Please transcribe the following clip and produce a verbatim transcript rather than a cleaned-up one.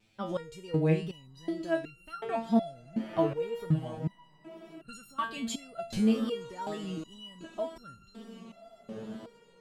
went to the away games, and uh, they found a home away from home because they're flocking to a Canadian deli in Oakland.